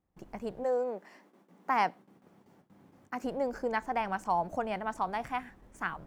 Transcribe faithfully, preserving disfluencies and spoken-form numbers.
อาทิตย์นึงแต่อาทิตย์นึงคือนักแสดงมาซ้อมคนเนี้ยมาซ้อมได้แค่สาม